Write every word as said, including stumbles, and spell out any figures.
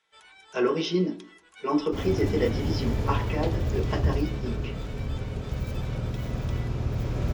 À l'origine, l'entreprise était la division arcade de Atari Inc.